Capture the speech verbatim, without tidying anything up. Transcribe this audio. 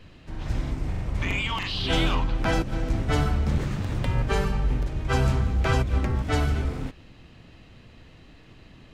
Даю shield.